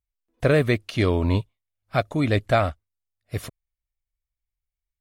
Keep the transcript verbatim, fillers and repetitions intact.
Tre vecchioni a cui l'età e